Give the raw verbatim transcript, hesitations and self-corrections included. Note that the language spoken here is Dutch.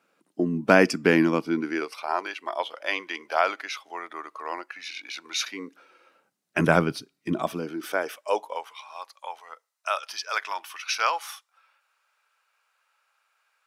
om bij te benen wat er in de wereld gaande is. Maar als er één ding duidelijk is geworden door de coronacrisis, is het misschien, en daar hebben we het in aflevering vijf ook over gehad, over uh, het is elk land voor zichzelf.